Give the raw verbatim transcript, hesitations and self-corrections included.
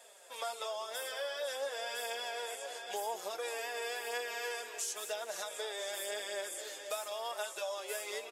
ملائک محرم شدن همه برای ادای این